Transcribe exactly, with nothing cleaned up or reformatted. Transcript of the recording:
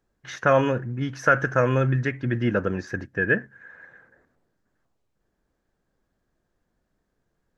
İş tamamla, bir iki saatte tamamlanabilecek gibi değil adamın istedikleri.